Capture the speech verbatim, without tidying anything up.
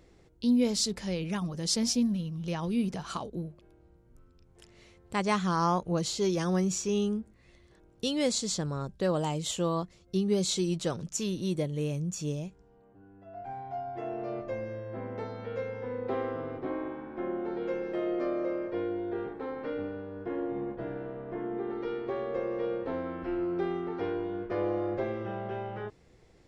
音乐是可以让我的身心灵疗愈的好物。大家好，我是杨文馨。音乐是什么？对我来说，音乐是一种记忆的连结。